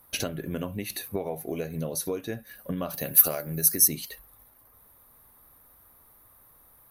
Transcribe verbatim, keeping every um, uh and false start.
verstand immer noch nicht, worauf Ola hinaus wollte, und machte ein fragendes Gesicht.